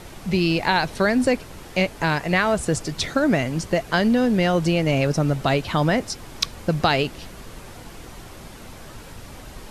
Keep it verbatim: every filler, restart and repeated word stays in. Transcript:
The uh, forensic uh, analysis determined that unknown male D N A was on the bike helmet, the bike,